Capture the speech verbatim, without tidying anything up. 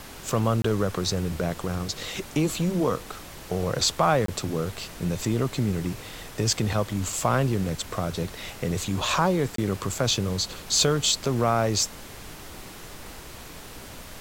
from underrepresented backgrounds. If you work or aspire to work in the theater community, this can help you find your next project. And if you hire theater professionals, search the Rise